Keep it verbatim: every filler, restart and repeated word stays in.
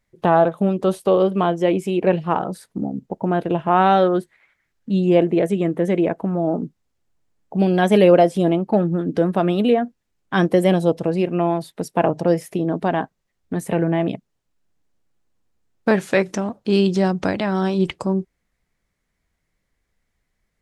estar juntos todos más ya ahí sí relajados, como un poco más relajados, y el día siguiente sería como, como una celebración en conjunto en familia, antes de nosotros irnos pues para otro destino para nuestra luna de miel. Perfecto. Y ya para ir con